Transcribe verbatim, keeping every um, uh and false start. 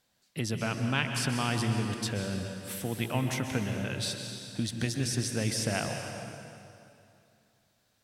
is about maximizing the return for the entrepreneurs whose businesses they sell.